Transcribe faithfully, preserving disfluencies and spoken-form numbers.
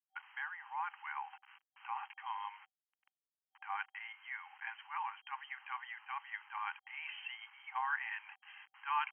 at mary rodwell dot com dot a u as well as w w w dot acern dot